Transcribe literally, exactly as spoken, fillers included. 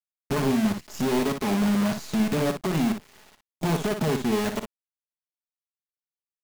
部分も必要だと思いますし、でもやっぱり投手は投手でやっぱ